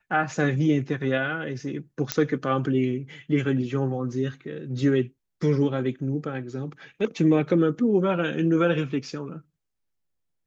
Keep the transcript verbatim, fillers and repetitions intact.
à sa vie intérieure. Et c'est pour ça que, par exemple, les, les religions vont dire que Dieu est toujours avec nous, par exemple. Là, tu m'as comme un peu ouvert à une nouvelle réflexion, là.